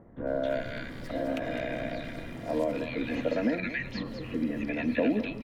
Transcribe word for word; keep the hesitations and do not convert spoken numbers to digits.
a l'hora de fer els enterraments, evidentment amb taüt,